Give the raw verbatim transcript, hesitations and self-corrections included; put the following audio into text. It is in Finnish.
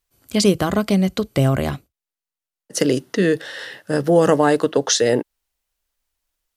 Ja siitä on rakennettu teoria. Se liittyy vuorovaikutukseen.